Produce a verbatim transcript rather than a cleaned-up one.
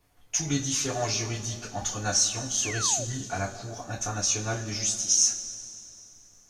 Tous les différends juridiques entre nations seraient soumis à la Cour internationale de justice.